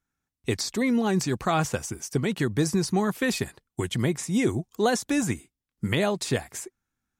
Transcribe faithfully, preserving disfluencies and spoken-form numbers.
It streamlines your processes to make your business more efficient, which makes you less busy. Mail checks,